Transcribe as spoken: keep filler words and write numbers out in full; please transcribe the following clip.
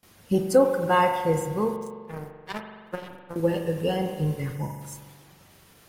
He took back his books and that when they were again in their box.